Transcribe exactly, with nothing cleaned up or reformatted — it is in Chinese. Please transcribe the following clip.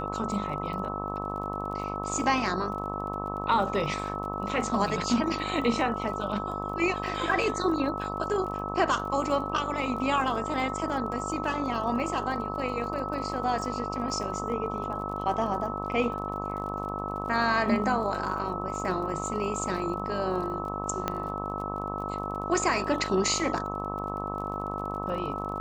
靠近海边的。西班牙吗？啊，对，你太聪明了！我的天哪，一下子猜中了。没有，哪里聪明？我都快把欧洲扒过来一边了，我才来猜到你的西班牙。我没想到你会会会说到就是这么熟悉的一个地方。好的，好的，可以。那轮到我了啊！我想，我心里想一个，嗯，我想一个城市吧。可以。